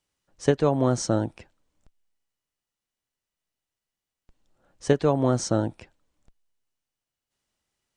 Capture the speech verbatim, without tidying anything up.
sept heures moins cinq. sept heures moins cinq.